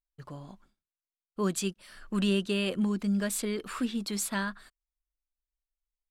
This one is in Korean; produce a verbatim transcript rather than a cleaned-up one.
고 오직 우리에게 모든 것을 후히 주사